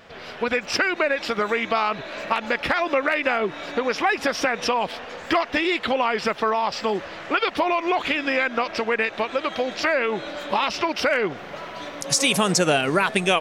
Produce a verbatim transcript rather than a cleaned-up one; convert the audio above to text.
within two minutes of the rebound, and Mikel Moreno, who was later sent off, got the equaliser for Arsenal. Liverpool unlucky in the end not to win it, but Liverpool two, Arsenal two. Steve Hunter there, wrapping up